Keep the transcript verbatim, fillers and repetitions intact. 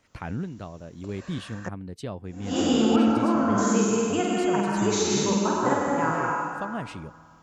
谈论到的一位弟兄他们的教会面对的实际情况，实际上之前有一个方案是有，